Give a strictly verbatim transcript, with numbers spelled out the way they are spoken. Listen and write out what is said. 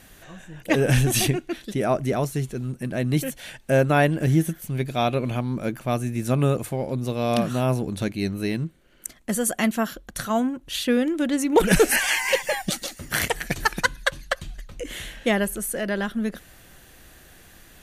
die, die, die Aussicht in, in ein Nichts. Äh, nein, hier sitzen wir gerade und haben äh, quasi die Sonne vor unserer Nase untergehen sehen. Es ist einfach traumschön, würde Simone sagen. Ja, das ist, äh, da lachen wir